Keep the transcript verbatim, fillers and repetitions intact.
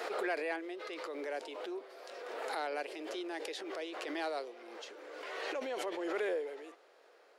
Realmente con gratitud a la Argentina, que es un país que me ha dado mucho. Lo mío fue muy breve, ¿viste?